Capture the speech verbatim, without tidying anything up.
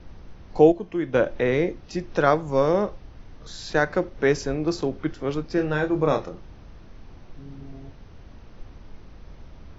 колкото и да е, ти трябва всяка песен да се опитваш да ти е най-добрата.